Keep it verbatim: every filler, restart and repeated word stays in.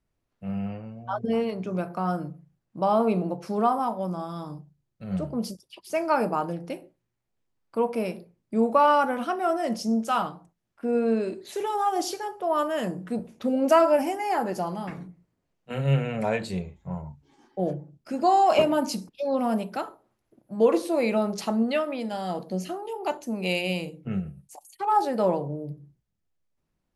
음, 나는 좀 약간 마음이 뭔가 불안하거나 조금 음, 진짜 잡생각이 많을 때 그렇게 요가를 하면은 진짜 그 수련하는 시간 동안은 그 동작을 해내야 되잖아. 음, 음, 음, 알지. 어. 어, 그거에만 집중을 하니까 머릿속에 이런 잡념이나 어떤 상념 같은 게 음. 싹 사라지더라고.